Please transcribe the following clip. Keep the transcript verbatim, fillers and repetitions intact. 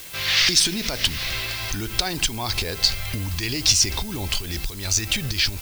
Et ce n'est pas tout. Le time to market, ou délai qui s'écoule entre les premières études d'échantillons